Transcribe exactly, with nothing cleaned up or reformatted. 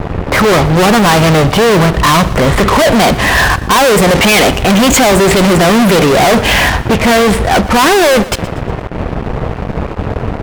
What am I going to do without this equipment? I was in a panic, and he tells us in his own video, because prior to